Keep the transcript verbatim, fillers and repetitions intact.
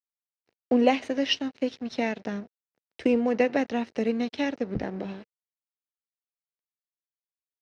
اون لحظه داشتم فکر میکردم توی این مدت بدرفتاری نکرده بودم باهات.